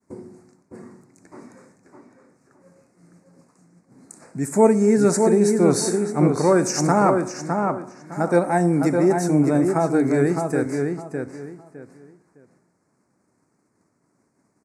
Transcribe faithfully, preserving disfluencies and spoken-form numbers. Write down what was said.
Bevor Jesus Bevor Christus, Jesus am Kreuz starb, am Kreuz starb hat er ein hat Gebet zu seinem Vater gerichtet. gerichtet.